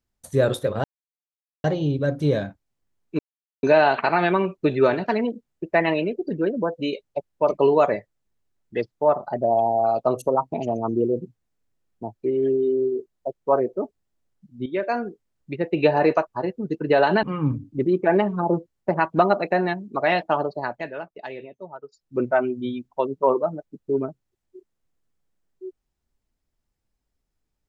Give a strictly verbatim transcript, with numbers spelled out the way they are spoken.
Pasti harus setiap hari berarti ya. Enggak, karena memang tujuannya kan ini ikan yang ini tuh tujuannya buat diekspor keluar ya. Diekspor ada tengkulaknya yang ngambilin. Nah, si ekspor itu dia kan bisa tiga hari empat hari tuh di perjalanan. Hmm. Jadi ikannya harus sehat banget ikannya. Makanya salah satu sehatnya adalah si airnya tuh harus beneran dikontrol banget gitu mas.